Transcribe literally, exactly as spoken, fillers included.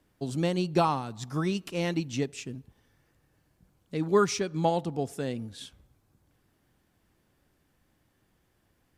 many gods, Greek and Egyptian. They worship multiple things.